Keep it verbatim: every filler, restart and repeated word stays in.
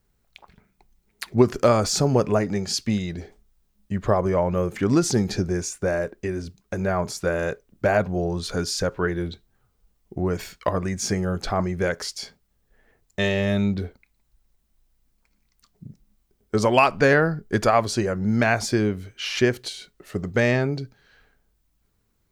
with uh, somewhat lightning speed, you probably all know, if you're listening to this, that it is announced that Bad Wolves has separated with our lead singer, Tommy Vext. And there's a lot there. It's obviously a massive shift for the band.